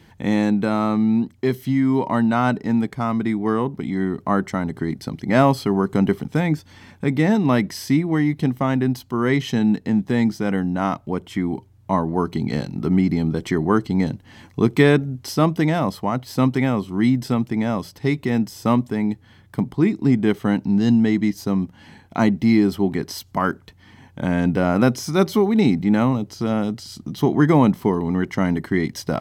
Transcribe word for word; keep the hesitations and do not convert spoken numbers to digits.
And um, if you are not in the comedy world, but you are trying to create something else or work on different things, again, like see where you can find inspiration in things that are not what you are working in, the medium that you're working in. Look at something else, watch something else, read something else, take in something completely different, and then maybe some ideas will get sparked. And uh, that's that's what we need, you know. It's uh, it's it's what we're going for when we're trying to create stuff.